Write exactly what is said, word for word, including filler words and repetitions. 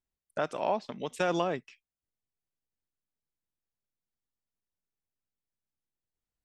That's awesome. What's that like?